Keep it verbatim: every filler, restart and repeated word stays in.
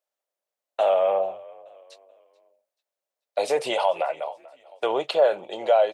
呃，哎，这题好难哦。The Weeknd 应该